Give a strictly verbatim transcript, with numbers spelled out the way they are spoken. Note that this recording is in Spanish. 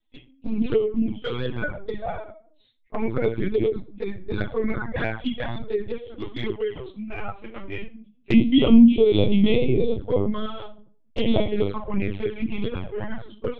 mucho de la, de la, vamos a decir, de, los, de, de la forma gráfica, de, de los videojuegos nace también. Se inspira mucho del anime y de la forma en la que los japoneses ven a sus personajes.